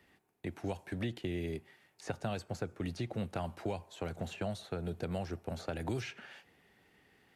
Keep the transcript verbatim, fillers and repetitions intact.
les pouvoirs publics et certains responsables politiques ont un poids sur la conscience, notamment je pense à la gauche.